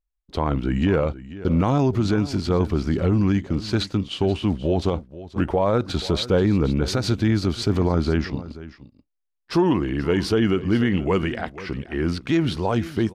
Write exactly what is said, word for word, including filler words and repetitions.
times a year, the Nile presents itself as the only consistent source of water required to sustain the necessities of civilization. Truly, they say that living where the action is gives life a